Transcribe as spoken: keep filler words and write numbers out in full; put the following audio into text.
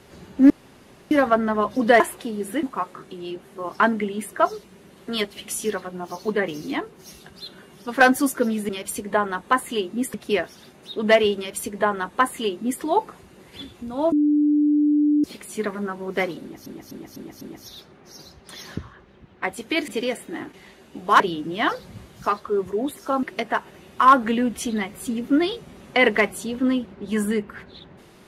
Фиксированного ударения. Язык, как и в английском, нет фиксированного ударения. Во французском языке всегда на последний слог, ударение всегда на последний слог, но фиксированного ударения нет, нет, нет, нет. А теперь интересное. Ударение, как и в русском, это агглютинативный, эргативный язык.